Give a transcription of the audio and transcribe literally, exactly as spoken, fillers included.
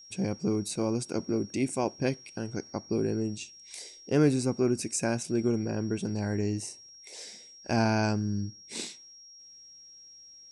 Try upload. So I'll just upload default pic and click upload image. Image is uploaded successfully. Go to members and there it is. Um,